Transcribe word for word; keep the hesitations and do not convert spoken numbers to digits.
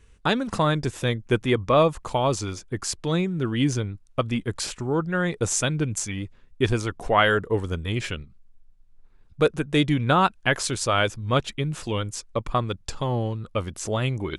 I'm inclined to think that the above causes explain the reason of the extraordinary ascendancy it has acquired over the nation, but that they do not exercise much influence upon the tone of its language.